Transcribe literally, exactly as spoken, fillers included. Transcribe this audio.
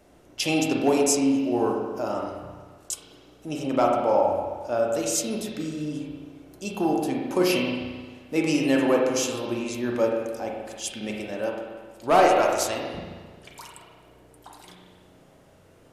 change the buoyancy or um, anything about the ball. Uh, they seem to be equal to pushing. Maybe the never wet push is a little bit easier, but I could just be making that up. Rye is about the same.